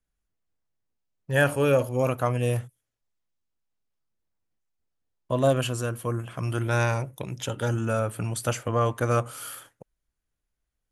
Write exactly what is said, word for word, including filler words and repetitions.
يا اخويا، اخبارك عامل ايه؟ والله يا باشا زي الفل، الحمد لله. كنت شغال في المستشفى بقى وكده.